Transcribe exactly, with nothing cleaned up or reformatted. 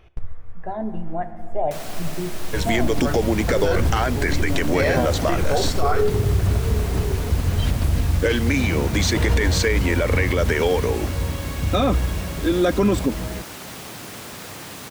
Desviando tu comunicador antes de que vuelen las balas. El mío dice que te enseñe la regla de oro. Ah, la conozco.